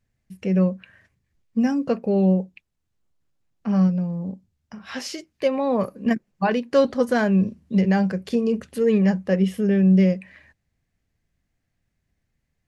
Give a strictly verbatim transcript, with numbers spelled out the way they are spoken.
ですけど、なんかこう、あの、走っても、なんか割と登山でなんか筋肉痛になったりするんで、